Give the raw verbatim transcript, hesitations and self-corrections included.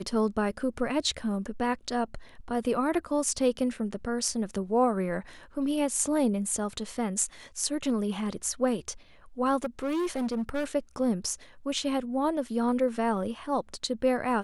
told by Cooper Edgecombe, backed up by the articles taken from the person of the warrior whom he had slain in self-defense, certainly had its weight, while the brief and imperfect glimpse which he had won of yonder valley helped to bear out